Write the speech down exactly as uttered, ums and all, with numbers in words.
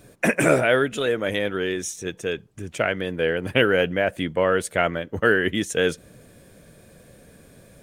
I originally had my hand raised to, to, to chime in there, and then I read Matthew Barr's comment where he says,